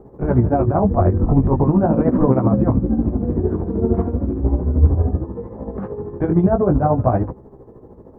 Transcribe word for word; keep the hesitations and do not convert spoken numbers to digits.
realizar downpipe junto con una reprogramación. Terminado el downpipe,